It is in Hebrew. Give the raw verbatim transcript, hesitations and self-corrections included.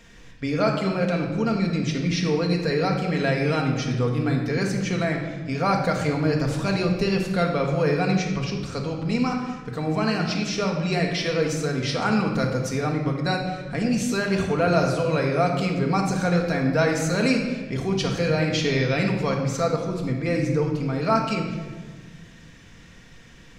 בעיראק היא אומרת לנו, כולם יודעים שמי שהורג את העיראקים אלה האיראנים שדואגים מהאינטרסים שלהם. עיראק, כך היא אומרת, הפכה להיות טרף קל בעבור האיראנים שפשוט חדרו פנימה, וכמובן איראן שאי אפשר בלי ההקשר הישראלי. שאלנו אותה, את הצעירה מבגדד, האם ישראל יכולה לעזור לעיראקים ומה צריכה להיות העמדה הישראלית, בייחוד שאחרי שראינו כבר את משרד החוץ מביע הזדהות עם העיראקים.